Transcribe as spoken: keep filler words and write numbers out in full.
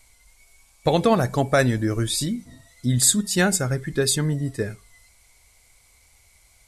Pendant la campagne de Russie, il soutient sa réputation militaire.